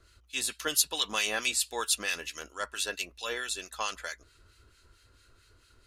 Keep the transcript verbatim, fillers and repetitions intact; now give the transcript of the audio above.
He is a principal at Miami Sports Management, representing players in contract.